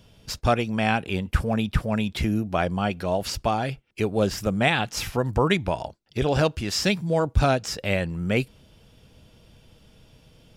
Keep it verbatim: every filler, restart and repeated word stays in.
putting mat in twenty twenty-two by My Golf Spy. It was the mats from Birdie Ball. It'll help you sink more putts and make